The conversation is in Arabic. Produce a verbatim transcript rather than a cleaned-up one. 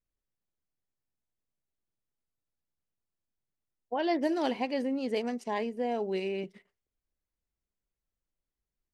ولا زن ولا حاجة، زني زي ما انت عايزة و...